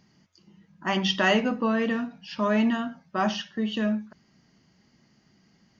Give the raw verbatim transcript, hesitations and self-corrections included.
Ein Stallgebäude, Scheune, Waschküche,